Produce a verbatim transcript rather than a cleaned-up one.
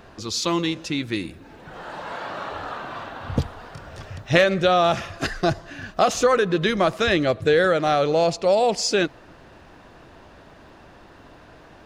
It's a Sony T V. And uh, I started to do my thing up there, and I lost all sense.